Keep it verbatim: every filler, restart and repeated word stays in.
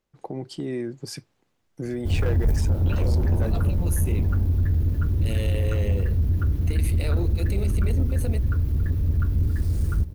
Como que você enxerga essa Legal, vou possibilidade? falar pra você. É, teve- é, eu, eu tenho esse mesmo pensamento